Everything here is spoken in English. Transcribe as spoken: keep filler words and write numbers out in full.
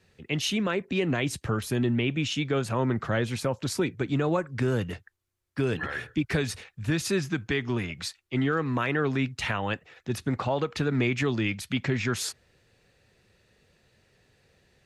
And she might be a nice person, and maybe she goes home and cries herself to sleep. But you know what? Good. Good. Right. Because this is the big leagues, and you're a minor league talent that's been called up to the major leagues because you're